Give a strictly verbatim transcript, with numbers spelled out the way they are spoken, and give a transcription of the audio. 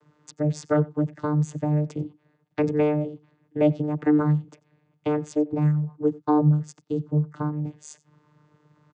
Spurge spoke with calm severity, and Mary, making up her mind, answered now with almost equal calmness.